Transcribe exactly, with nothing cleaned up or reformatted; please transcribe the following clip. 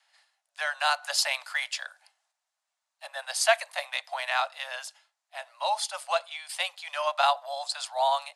they're not the same creature. And then the second thing they point out is, and most of what you think you know about wolves is wrong